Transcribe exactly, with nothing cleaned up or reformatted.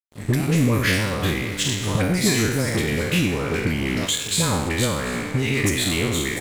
Number six. Consider that in the keyword abuse sound design. It is the only